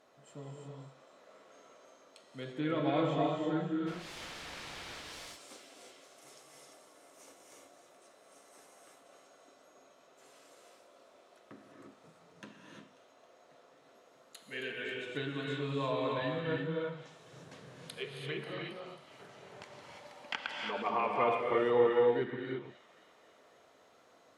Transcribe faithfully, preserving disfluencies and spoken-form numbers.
Mettez la marche. Med det spil, der sidder alene. Ikke sikkert. Når man har først prøvet at lukke et